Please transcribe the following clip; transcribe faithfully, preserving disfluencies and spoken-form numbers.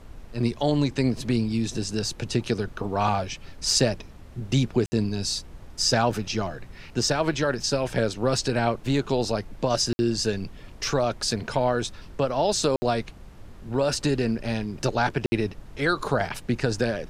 And the only thing that's being used is this particular garage set deep within this salvage yard. The salvage yard itself has rusted out vehicles like buses and trucks and cars, but also like rusted and, and dilapidated aircraft, because the